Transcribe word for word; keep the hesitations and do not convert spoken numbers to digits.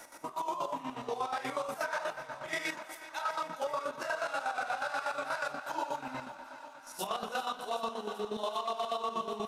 صدق الله